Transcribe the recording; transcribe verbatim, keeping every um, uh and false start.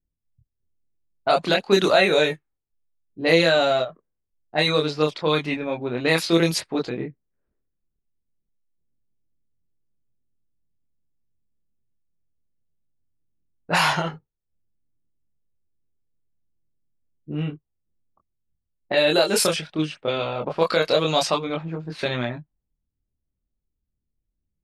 اه بلاك ويدو، ايوه ايوه. اللي هي، ايوه بالظبط، هو دي اللي موجوده، اللي هي فلورنس بوتا دي. مم. آه لا لسه ما شفتوش، ب... بفكر اتقابل مع اصحابي نروح نشوف في السينما يعني.